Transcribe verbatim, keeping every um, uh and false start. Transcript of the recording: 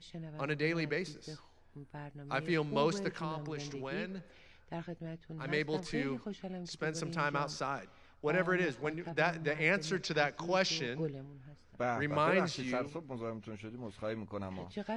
on a daily basis. I feel most accomplished when I'm able to spend some time outside. Whatever it is, when you, that the answer to that question reminds you